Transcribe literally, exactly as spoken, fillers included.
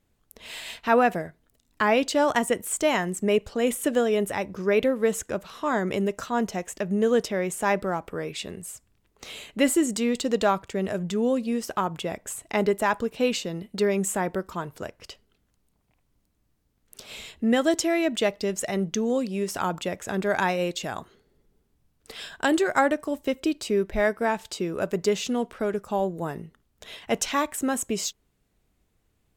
However, I H L as it stands may place civilians at greater risk of harm in the context of military cyber operations. This is due to the doctrine of dual-use objects and its application during cyber conflict. Military objectives and dual-use objects under I H L. Under Article fifty-two, Paragraph two of Additional Protocol one, attacks must be